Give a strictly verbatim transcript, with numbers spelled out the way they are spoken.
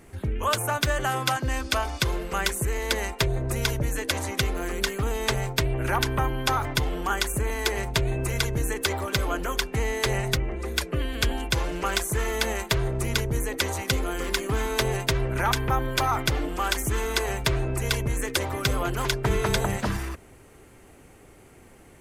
Osavela vanepa on my say. T B Z chichilinga anyway. Rambamba on my say. T B Z chikole wanoke. Mm, on my say. T B Z chichilinga anyway. Rambamba on my say. T B Z chikole wanoke.